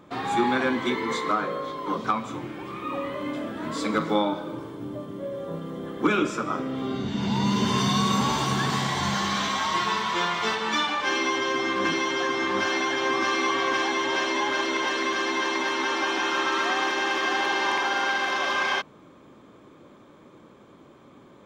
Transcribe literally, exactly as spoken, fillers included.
Two million people's lives to account for. And Singapore will survive.